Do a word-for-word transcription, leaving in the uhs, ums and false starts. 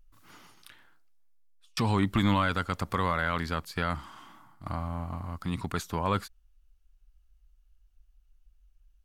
z čoho vyplynula aj taká tá prvá realizácia knihkupectvo Alex.